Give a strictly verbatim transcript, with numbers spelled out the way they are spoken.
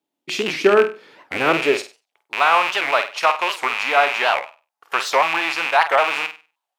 shirt, and I'm just lounging like Chuckles from G I Joe. For some reason, that guy was in